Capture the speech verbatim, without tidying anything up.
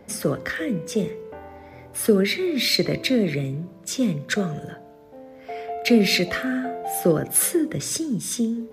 所看见、所认识的这人健壮了，正是他所赐的信心